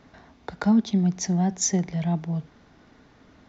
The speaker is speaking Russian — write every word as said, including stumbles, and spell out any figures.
какая у тебя мотивация для работы